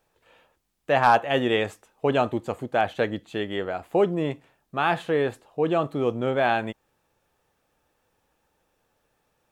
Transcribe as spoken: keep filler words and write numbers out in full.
Tehát egyrészt, hogyan tudsz a futás segítségével fogyni, másrészt, hogyan tudod növelni